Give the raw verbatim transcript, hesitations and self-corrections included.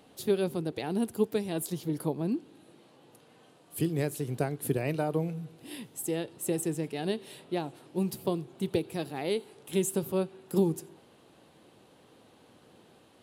Geschäftsführer von der Bernhard-Gruppe, herzlich willkommen. Vielen herzlichen Dank für die Einladung. Sehr, sehr, sehr, sehr gerne. Ja, und von die Bäckerei Christopher Gruth.